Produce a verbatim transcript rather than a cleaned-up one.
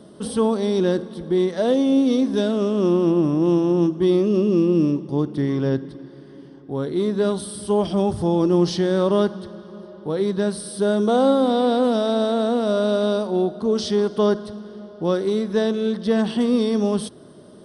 سئلت بأي ذنب قتلت وإذا الصحف نشرت وإذا السماء كشطت وإذا الجحيم